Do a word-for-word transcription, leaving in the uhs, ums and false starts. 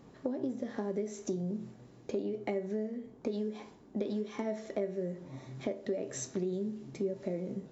What is the hardest thing that you ever that you that you have ever had to explain to your parents?